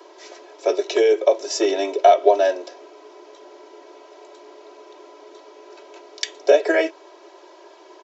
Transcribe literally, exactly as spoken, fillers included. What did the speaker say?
for the curve of the ceiling at one end. Decorate